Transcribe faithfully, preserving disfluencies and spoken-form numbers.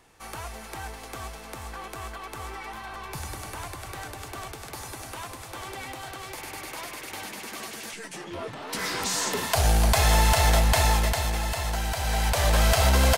Kick it like this.